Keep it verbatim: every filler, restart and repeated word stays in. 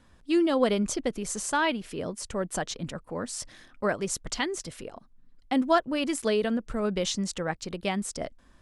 You know what antipathy society feels toward such intercourse, or at least pretends to feel, and what weight is laid on the prohibitions directed against it.